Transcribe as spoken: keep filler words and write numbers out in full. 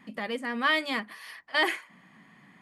quitar esa maña.